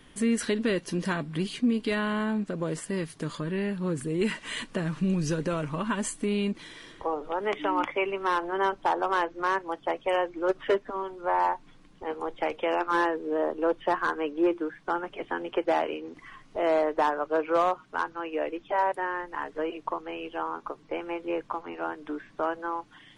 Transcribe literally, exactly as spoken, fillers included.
عزیز خیلی بهتون تبریک میگم و باعث افتخار حوزه در موزادارها هستین. قربان شما، خیلی ممنونم. سلام از من، متشکرم از لطفتون و متشکرم از لطف همگی دوستان و کسانی که در این در واقع راه منو یاری کردن، اعضای کم ایران، کمیته ملی کم ایران، دوستان و